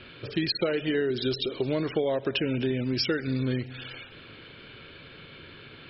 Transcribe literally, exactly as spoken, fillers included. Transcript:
The feast site here is just a wonderful opportunity, and we certainly